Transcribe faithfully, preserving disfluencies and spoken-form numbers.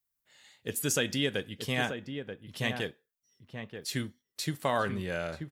It's this idea that you can't, idea that you, you can't, can't get, you can't get too too far too, in the uh, too